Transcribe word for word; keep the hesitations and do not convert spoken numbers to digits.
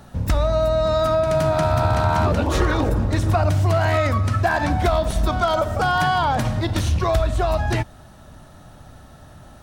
Oh, the truth is but a flame that engulfs the butterfly. It destroys all things.